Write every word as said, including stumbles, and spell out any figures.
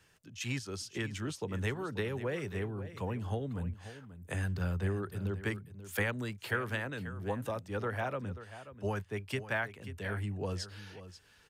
Jesus in Jerusalem, and they were a day away. They were going home, and and uh, they were in their big family caravan, and one thought the other had him, and boy, they get back, and there he was.